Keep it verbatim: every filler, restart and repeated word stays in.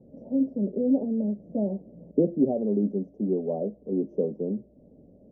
attention in on myself. If you have an allegiance to your wife or your children,